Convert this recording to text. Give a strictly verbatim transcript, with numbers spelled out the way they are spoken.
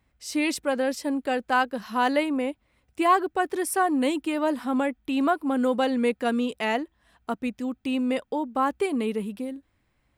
शीर्ष प्रदर्शनकर्ताक हालहिमे त्यागपत्रसँ नहि केवल हमर टीमक मनोबलमे कमी आयल अपितु टीममे ओ बाते नहि रहि गेल।